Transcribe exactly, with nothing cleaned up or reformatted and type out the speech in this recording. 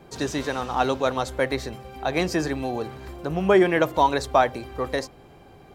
Decision on Alok Verma's petition against his removal, the Mumbai unit of Congress party protests